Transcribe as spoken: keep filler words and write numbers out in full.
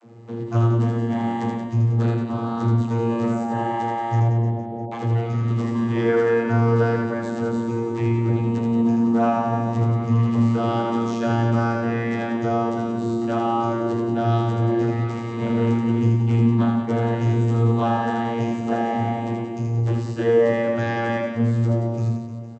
Say Merry Christmas.